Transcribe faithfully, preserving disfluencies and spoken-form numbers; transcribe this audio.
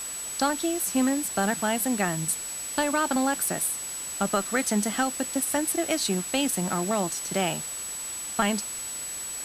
Donkeys, Humans, Butterflies, and Guns by Robin Alexis, a book written to help with the sensitive issue facing our world today. Find